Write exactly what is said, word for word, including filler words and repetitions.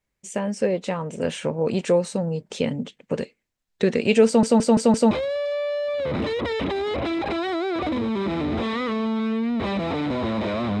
三岁这样子的时候，一周送一天，不对，对对，一周送送送送送。